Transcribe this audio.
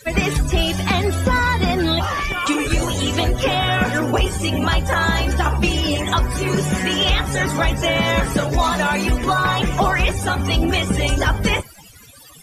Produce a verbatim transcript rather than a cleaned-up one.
For this tape and suddenly, do you even care? You're wasting my time. Stop being obtuse. The answer's right there. So what, are you blind? Or is something missing? Stop this.